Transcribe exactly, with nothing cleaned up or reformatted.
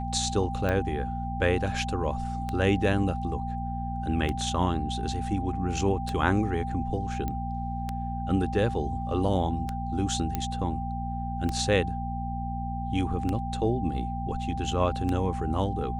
Still Claudia bade Ashtaroth lay down that look, and made signs as if he would resort to angrier compulsion. And the devil, alarmed, loosened his tongue, and said, "You have not told me what you desire to know of Rinaldo."